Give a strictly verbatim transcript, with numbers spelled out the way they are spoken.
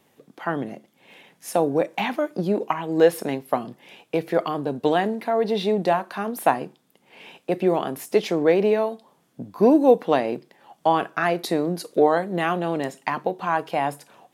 permanent. So wherever you are listening from, if you're on the blend encourages you dot com site, if you're on Stitcher Radio, Google Play, on iTunes, or now known as Apple Podcasts